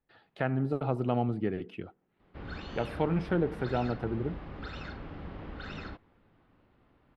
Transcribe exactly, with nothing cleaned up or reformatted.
Kendimizi hazırlamamız gerekiyor. Ya sorunu şöyle kısaca anlatabilirim.